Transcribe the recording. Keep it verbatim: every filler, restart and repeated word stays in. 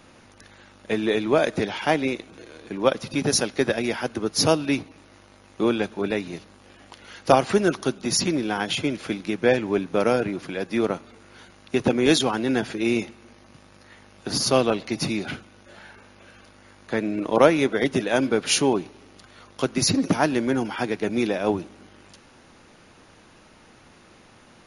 الوقت الحالي الوقت تيجي تسأل كده اي حد بتصلي يقول لك قليل. تعرفين القديسين اللي عايشين في الجبال والبراري وفي الأديرة يتميزوا عننا في ايه؟ الصلاة الكتير. كان من قريب عيد الأنبا بشوي، قديسين اتعلم منهم حاجة جميلة قوي.